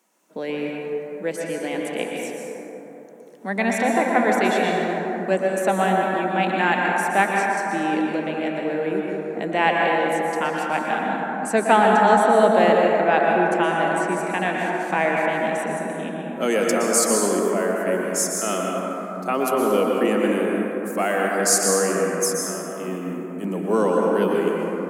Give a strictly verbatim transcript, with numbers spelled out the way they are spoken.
risky landscapes. We're going to start that conversation with someone you might not expect to be living in the W U I, and that is Tom Swetnam. So Colin, tell us a little bit about who Tom is. He's kind of fire famous, isn't he? Oh yeah, Tom is totally fire famous. Um, Tom is one of the preeminent fire historians um, in, in the world, really.